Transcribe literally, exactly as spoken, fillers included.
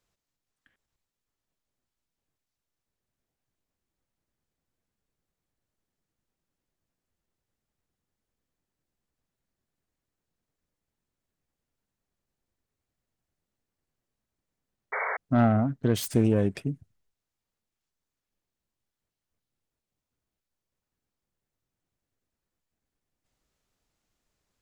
हाँ, क्रिश थ्री आई थी।